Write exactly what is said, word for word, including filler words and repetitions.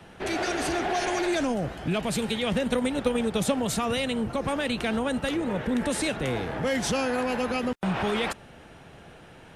Quiñones en el cuadro boliviano. La pasión que llevas dentro minuto a minuto. Somos A D N en Copa América noventa y uno punto siete. Beizaga va tocando.